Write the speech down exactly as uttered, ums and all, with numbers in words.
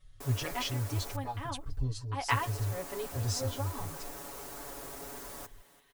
Rejection After Dick went out, I asked her if anything was wrong.